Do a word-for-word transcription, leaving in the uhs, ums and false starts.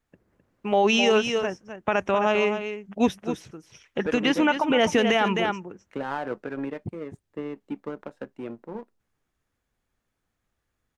movidos, o sea, para todos hay gustos. El Pero tuyo es mira, una combinación de ambos. claro, pero mira que este tipo de pasatiempo